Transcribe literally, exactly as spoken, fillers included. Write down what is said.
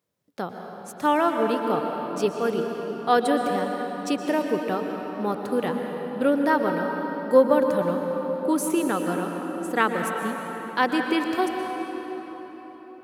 ତ ସ୍ଥଳଗୁଡ଼ିକ ଯେପରି ଅଯୋଧ୍ୟା, ଚିତ୍ରକୂଟ, ମଥୁରା, ବୃନ୍ଦାବନ, ଗୋବର୍ଦ୍ଧନ, କୁଶୀନଗର, ଶ୍ରାବସ୍ତୀ ଆଦି ତୀର୍ଥ